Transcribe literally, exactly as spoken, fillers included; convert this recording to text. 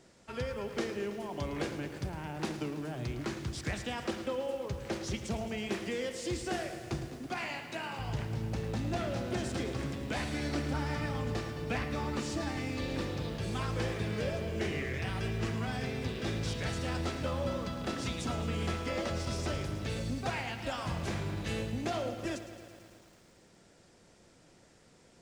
A little bitty woman let me cry in the rain. Scratched out the door, she told me to get. She said, bad dog, no biscuit. Back in the town, back on the chain. My baby left me out in the rain. Scratched out the door, she told me to get. She said, bad dog, no biscuit.